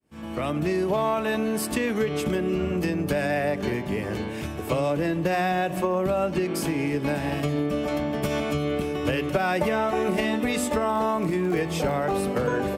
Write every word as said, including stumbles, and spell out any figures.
From New Orleans to Richmond and back again, they fought and died for old Dixieland. Led by young Henry Strong, who had Sharpsburg